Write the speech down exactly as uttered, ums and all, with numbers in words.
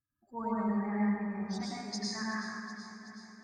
Koen aurrean eta usain bezala